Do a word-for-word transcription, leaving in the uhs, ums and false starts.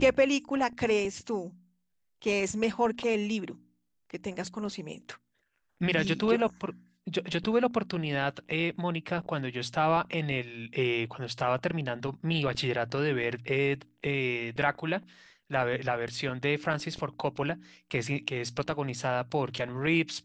¿Qué película crees tú que es mejor que el libro? Que tengas conocimiento. Mira, yo Y tuve yo, la, opor- yo, yo tuve la oportunidad, eh, Mónica, cuando yo estaba en el, eh, cuando estaba terminando mi bachillerato de ver eh, eh, Drácula, la, ve- la versión de Francis Ford Coppola, que es, que es protagonizada por Keanu Reeves,